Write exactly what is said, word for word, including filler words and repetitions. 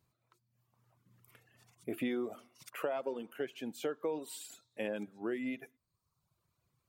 If you travel in Christian circles and read